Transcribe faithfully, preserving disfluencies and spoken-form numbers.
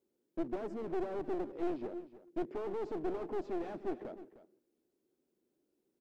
the dazzling development of Asia, the progress of democracy in Africa,